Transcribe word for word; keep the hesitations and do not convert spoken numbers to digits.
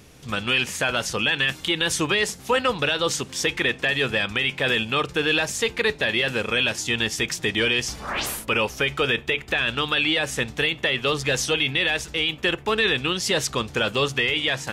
Manuel Sada Solana, quien a su vez fue nombrado subsecretario de América del Norte de la Secretaría de Relaciones Exteriores. Profeco detecta anomalías en treinta y dos gasolineras e interpone denuncias contra dos de ellas